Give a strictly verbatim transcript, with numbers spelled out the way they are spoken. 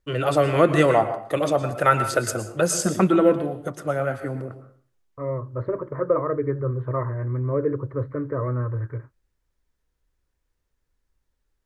من اصعب المواد هي والعربي، كان اصعب مادتين عندي في ثالثه ثانوي، بس الحمد لله برضو جبت مجاميع فيهم برضو. اه بس انا كنت بحب العربي جدا بصراحه، يعني من المواد اللي كنت بستمتع وانا بذاكرها.